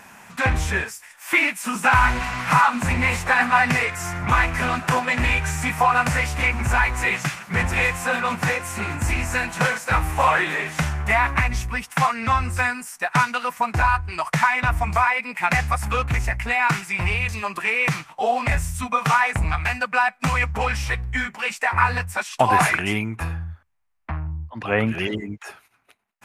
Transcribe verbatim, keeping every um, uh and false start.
Dünnschiss, viel zu sagen, haben sie nicht einmal nix. Michael und Dominik, sie fordern sich gegenseitig mit Rätseln und Witzen, sie sind höchst erfreulich. Der eine spricht von Nonsens, der andere von Daten, doch keiner von beiden kann etwas wirklich erklären. Sie reden und reden, ohne es zu beweisen. Am Ende bleibt nur ihr Bullshit übrig, der alle zerstreut. Und es regnet. Und regnet.